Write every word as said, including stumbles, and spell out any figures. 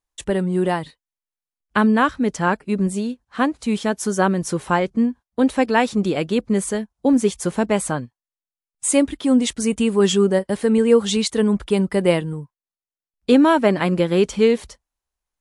para melhorar. Am Nachmittag üben Sie, Handtücher zusammenzufalten und vergleichen die Ergebnisse, um sich zu verbessern. Sempre que um dispositivo ajuda, a família o registra num pequeno caderno. Immer wenn ein Gerät hilft,